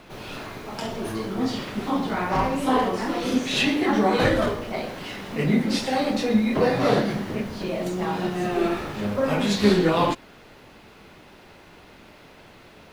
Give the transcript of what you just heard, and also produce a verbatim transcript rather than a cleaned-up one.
I'll drive all the way. She can drive. Okay. And you can stay until you get there. Yes, no, no. I'm just doing the opposite.